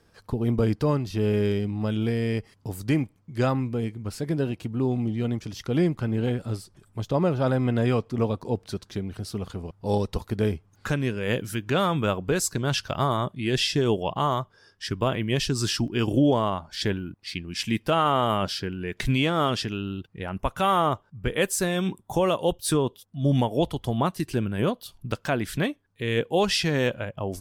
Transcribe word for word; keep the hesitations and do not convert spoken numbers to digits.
קוראים בעיתון שמלא עובדים גם בסקנדרי קיבלו מיליונים של שקלים, כנראה, אז מה שאתה אומר, שהיה להם מניות, לא רק אופציות כשהם נכנסו לחברה, או תוך כדי. כנראה, וגם בהרבה הסכמי השקעה יש הוראה שבה אם יש איזשהו אירוע של שינוי שליטה, של קנייה, של הנפקה, בעצם כל האופציות מומרות אוטומטית למניות, דקה לפני, או